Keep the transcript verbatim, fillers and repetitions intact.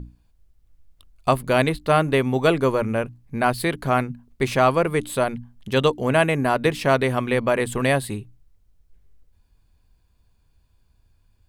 ਅਫ਼ਗ਼ਾਨਿਸਤਾਨ ਦੇ ਮੁਗ਼ਲ ਗਵਰਨਰ ਨਾਸਿਰ ਖ਼ਾਨ ਪਿਸ਼ਾਵਰ ਵਿੱਚ ਸਨ ਜਦੋਂ ਉਨ੍ਹਾਂ ਨੇ ਨਾਦਿਰ ਸ਼ਾਹ ਦੇ ਹਮਲੇ ਬਾਰੇ ਸੁਣਿਆ ਸੀ।